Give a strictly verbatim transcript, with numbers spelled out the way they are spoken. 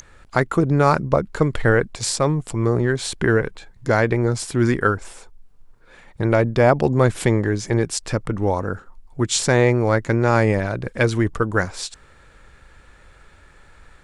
I could not but compare it to some familiar spirit guiding us through the earth, and I dabbled my fingers in its tepid water, which sang like a naiad as we progressed.